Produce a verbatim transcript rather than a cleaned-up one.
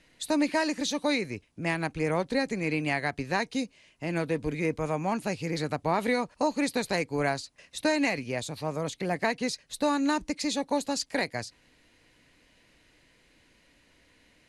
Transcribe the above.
Στο Μιχάλη Χρυσοχοΐδη, με αναπληρώτρια την Ειρήνη Αγαπηδάκη, ενώ το Υπουργείο Υποδομών θα χειρίζεται από αύριο ο Χρήστος Ταϊκούρας. Στο Ενέργειας ο Θόδωρος Κυλακάκης, στο Ανάπτυξης ο Κώστας Κρέκας.